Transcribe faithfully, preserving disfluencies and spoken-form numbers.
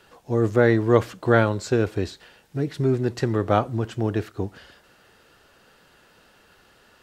or a very rough ground surface. It makes moving the timber about much more difficult.